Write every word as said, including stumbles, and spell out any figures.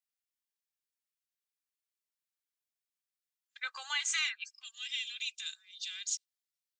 Pero ¿cómo es él? ¿Cómo es él ahorita? Y yo a ver si-